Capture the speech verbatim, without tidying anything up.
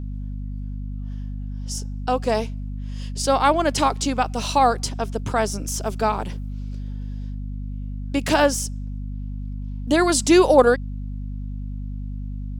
Okay. So I want to talk to you about the heart of the presence of God. Because there was due order.